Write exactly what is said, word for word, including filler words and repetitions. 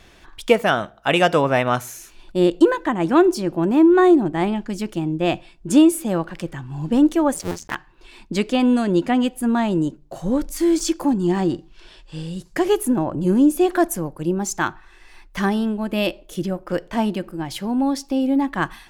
ピケさん、ありがとうございます。えー、今からよんじゅうごねんまえの大学受験で人生をかけた猛勉強をしました。受験のにかげつまえに交通事故に遭い、えー、いっかげつの入院生活を送りました。退院後で気力、体力が消耗している中、